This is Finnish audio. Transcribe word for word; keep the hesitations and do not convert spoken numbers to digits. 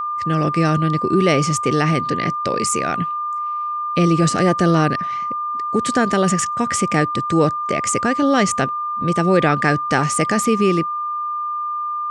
teknologia on niin kuin yleisesti lähentyneet toisiaan. Eli jos ajatellaan, kutsutaan tällaiseksi kaksikäyttötuotteeksi kaikenlaista, mitä voidaan käyttää sekä siviili-